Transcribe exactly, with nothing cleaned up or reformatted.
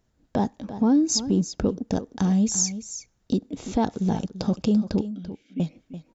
But once we broke the ice, it felt like talking to a friend.